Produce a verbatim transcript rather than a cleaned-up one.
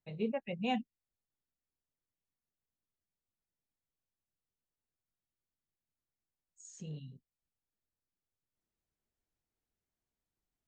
Feliz dependiente. Sí,